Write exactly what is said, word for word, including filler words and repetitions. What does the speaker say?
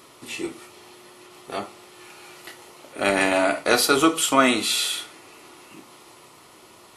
Tipo, tá? É, essas opções